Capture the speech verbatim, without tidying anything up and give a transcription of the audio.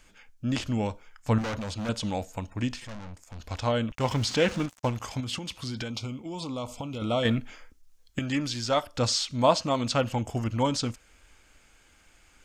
Nicht nur von Leuten aus dem Netz, sondern auch von Politikern und von Parteien. Doch im Statement von Kommissionspräsidentin Ursula von der Leyen, in dem sie sagt, dass Maßnahmen in Zeiten von Covid neunzehn